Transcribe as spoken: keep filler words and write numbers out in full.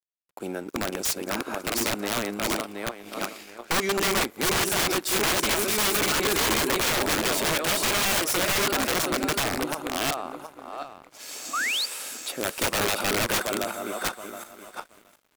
있는 음악이었습니다. 감사합네요. 감사합네요. 윤정이 윤정이 제가 깨달라 갈라 갈라 갈라